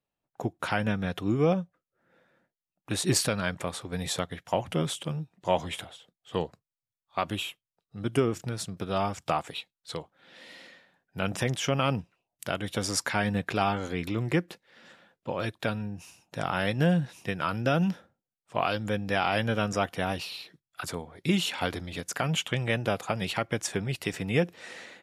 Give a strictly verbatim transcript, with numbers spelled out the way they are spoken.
guckt keiner mehr drüber. Das ist dann einfach so, wenn ich sage, ich brauche das, dann brauche ich das. So, habe ich ein Bedürfnis, einen Bedarf, darf ich. So, und dann fängt es schon an. Dadurch, dass es keine klare Regelung gibt, beäugt dann der eine den anderen. Vor allem, wenn der eine dann sagt, ja, ich, also ich halte mich jetzt ganz stringent daran. Ich habe jetzt für mich definiert,